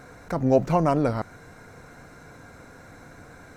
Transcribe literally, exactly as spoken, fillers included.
กับงบเท่านั้นเหรอครับ